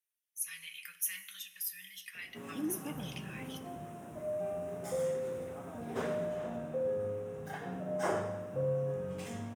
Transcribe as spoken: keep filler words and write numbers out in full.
Seine egozentrische Persönlichkeit macht es mir nicht leicht.